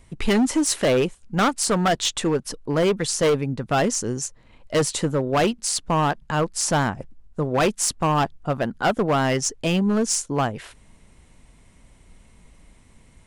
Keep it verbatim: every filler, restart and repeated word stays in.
He pins his faith not so much to its labor-saving devices as to the white spot outside, the white spot of an otherwise aimless life.